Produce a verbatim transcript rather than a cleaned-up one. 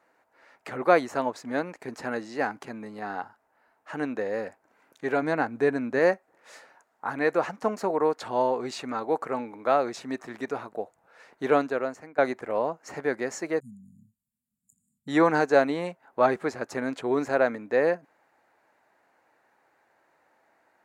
결과 이상 없으면 괜찮아지지 않겠느냐 하는데, 이러면 안 되는데 아내도 한통속으로 저 의심하고 그런 건가 의심이 들기도 하고 이런저런 생각이 들어 새벽에 쓰게 됩니다. 이혼하자니 와이프 자체는 좋은 사람인데